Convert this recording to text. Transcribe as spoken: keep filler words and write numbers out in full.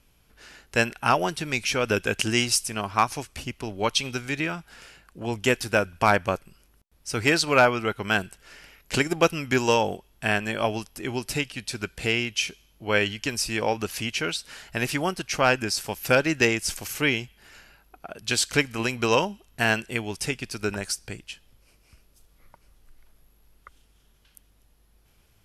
then I want to make sure that at least, you know, half of people watching the video will get to that buy button. So here's what I would recommend. Click the button below and it will, it will take you to the page where you can see all the features. And if you want to try this for thirty days for free, uh, just click the link below and it will take you to the next page.